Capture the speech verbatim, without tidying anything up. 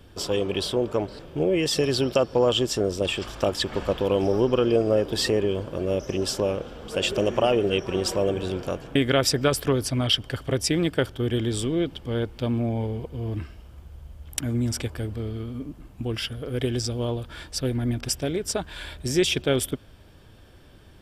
Своим рисунком. Ну, если результат положительный, значит, тактику, которую мы выбрали на эту серию, она принесла, значит, она правильная и принесла нам результат. Игра всегда строится на ошибках противника, кто реализует, поэтому в Минске как бы больше реализовала свои моменты столица. Здесь, считаю, уступила.